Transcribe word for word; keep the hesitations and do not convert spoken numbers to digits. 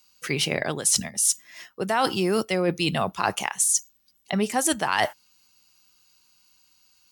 appreciate our listeners. Without you, there would be no podcast. And because of that,